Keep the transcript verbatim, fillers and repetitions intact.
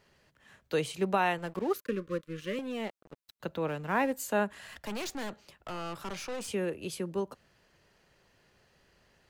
То есть любая нагрузка, любое движение, которое нравится. Конечно, хорошо, если, если был